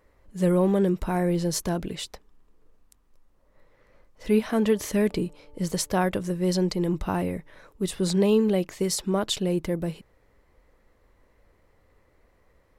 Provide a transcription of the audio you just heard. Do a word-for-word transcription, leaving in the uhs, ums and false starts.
The Roman Empire is established. three hundred thirty is the start of the Byzantine Empire, which was named like this much later by